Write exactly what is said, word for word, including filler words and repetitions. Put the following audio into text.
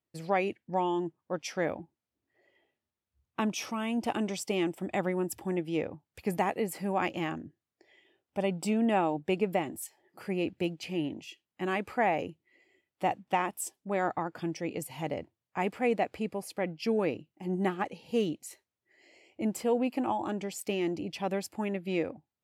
is right, wrong, or true. I'm trying to understand from everyone's point of view because that is who I am. But I do know big events create big change. And I pray that that's where our country is headed. I pray that people spread joy and not hate until we can all understand each other's point of view.